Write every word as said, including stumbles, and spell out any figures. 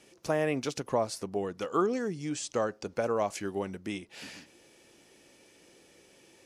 Planning just across the board. The earlier you start, the better off you're going to be.